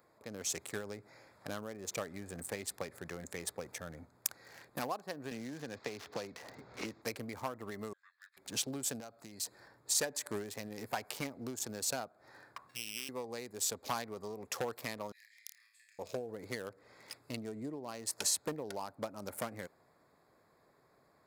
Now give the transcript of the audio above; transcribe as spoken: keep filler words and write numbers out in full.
in there securely, and I'm ready to start using faceplate for doing faceplate turning. Now, a lot of times when you're using a faceplate, it, they can be hard to remove. Just loosen up these set screws, and if I can't loosen this up, the Revo lathe is supplied with a little torque handle, a hole right here, and you'll utilize the spindle lock button on the front here.